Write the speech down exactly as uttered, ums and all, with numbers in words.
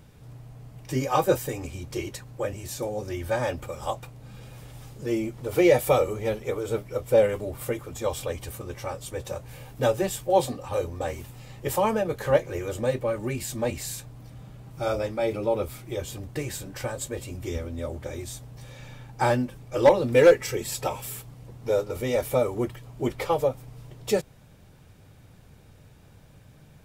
The other thing he did when he saw the van pull up, the, the V F O, it was a, a variable frequency oscillator for the transmitter. Now this wasn't homemade. If I remember correctly, it was made by Reese Mace. Uh, they made a lot of, you know, some decent transmitting gear in the old days. And a lot of the military stuff, the, the V F O would, would cover just